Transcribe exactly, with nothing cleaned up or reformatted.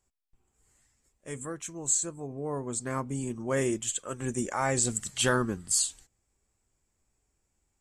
A virtual civil war was now being waged under the eyes of the Germans.